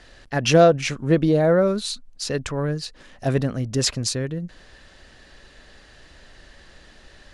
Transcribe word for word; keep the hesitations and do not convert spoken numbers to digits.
At Judge Ribeiro's, said Torres, evidently disconcerted.